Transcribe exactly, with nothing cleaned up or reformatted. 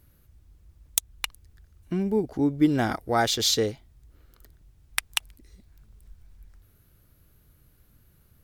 Mbuukuu bi na wɔahyehyɛ.